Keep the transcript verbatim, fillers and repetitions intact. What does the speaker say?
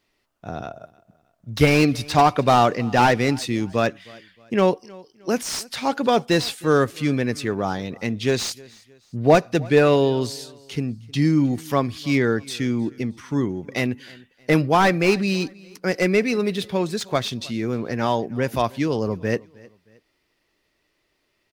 uh, game to talk about and dive into. But, you know, let's talk about this for a few minutes here, Ryan, and just what the Bills can do from here to improve, and and why maybe, and maybe let me just pose this question to you, and, and I'll riff off you a little bit.